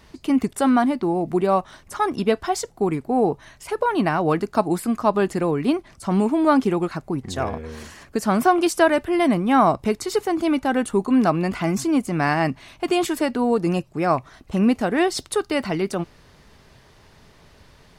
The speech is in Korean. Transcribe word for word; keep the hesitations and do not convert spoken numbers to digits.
치킨 득점만 해도 무려 천이백팔십 골이고 세 번이나 월드컵 우승컵을 들어올린 전무후무한 기록을 갖고 있죠. 네. 그 전성기 시절의 펠레는요. 백칠십 센티미터를 조금 넘는 단신이지만 헤딩슛에도 능했고요. 백 미터를 십 초대에 달릴 정도